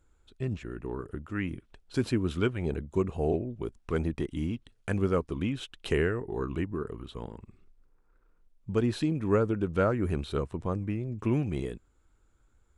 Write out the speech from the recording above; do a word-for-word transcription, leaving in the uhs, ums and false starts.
injured or aggrieved, since he was living in a good hole with plenty to eat and without the least care or labor of his own. But he seemed rather to value himself upon being gloomy and